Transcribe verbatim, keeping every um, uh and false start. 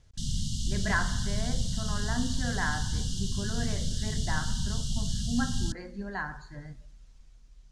Le brattere sono lanceolate, di colore verdastro con sfumature violacee.